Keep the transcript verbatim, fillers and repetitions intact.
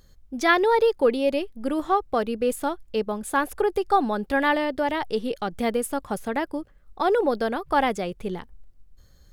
ଜାନୁଆରୀ କୋଡ଼ିଏରେ ଗୃହ, ପରିବେଶ ଏବଂ ସାଂସ୍କୃତିକ ମନ୍ତ୍ରଣାଳୟ ଦ୍ୱାରା ଏହି ଅଧ୍ୟାଦେଶ ଖସଡ଼ାକୁ ଅନୁମୋଦନ କରାଯାଇଥିଲା ।